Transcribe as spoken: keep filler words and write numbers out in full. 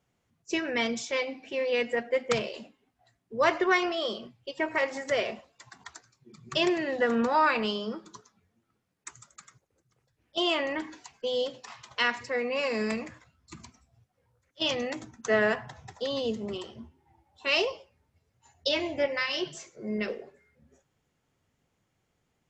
to mention periods of the day. What do I mean? O que que eu quero dizer? In the morning, in the afternoon, in the evening. Okay? In the night, no.